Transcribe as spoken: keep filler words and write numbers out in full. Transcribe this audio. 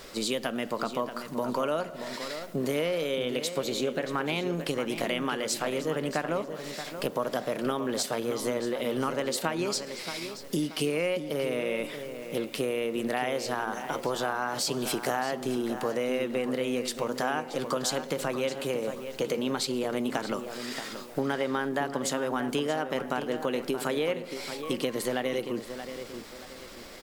L'exposició també a poc a poc bon color de l'exposició permanent que dedicarem a les falles de Benicarló, que porta per nom les falles del el nord de les falles i que eh, el que vindrà és a, a posar significat i poder vendre i exportar el concepte faller que, que tenim així a Benicarló. Una demanda, com sabeu, antiga per part del col·lectiu faller i que des de l'àrea de cultura